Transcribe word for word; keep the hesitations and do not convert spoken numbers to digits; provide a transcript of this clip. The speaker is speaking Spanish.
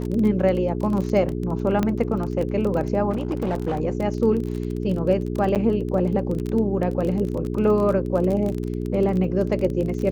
en realidad conocer, no solamente conocer que el lugar sea bonito y que la playa sea azul, sino que cuál es el, cuál es la cultura, cuál es el folclore, cuál es la anécdota que tiene cierto